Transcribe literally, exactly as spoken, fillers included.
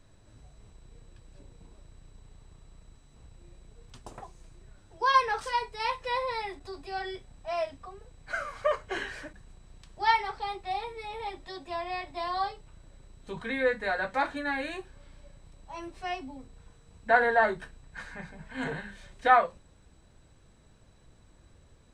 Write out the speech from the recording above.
Bueno, gente, este es el tutorial, el, ¿cómo? Bueno, gente, este es el tutorial de hoy. Suscríbete a la página y... en Facebook. Dale like. Chao.